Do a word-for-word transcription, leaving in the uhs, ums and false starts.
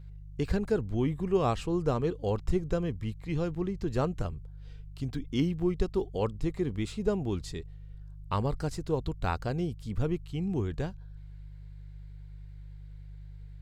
এখানকার বইগুলো আসল দামের অর্ধেক দামে বিক্রি হয় বলেই তো জানতাম, কিন্তু এই বইটা তো অর্ধেকের বেশি দাম বলছে। আমার কাছে তো অত টাকা নেই, কিভাবে কিনবো এটা?